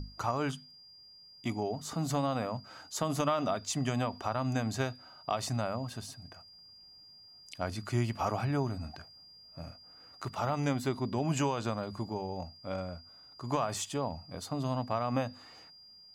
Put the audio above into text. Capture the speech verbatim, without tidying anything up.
가을이고 선선하네요. 선선한 아침 저녁 바람 냄새 아시나요? 하셨습니다. 아직 그 얘기 바로 하려고 그랬는데. 예. 그 바람 냄새 그거 너무 좋아하잖아요. 그거. 예. 그거 아시죠? 예. 선선한 바람에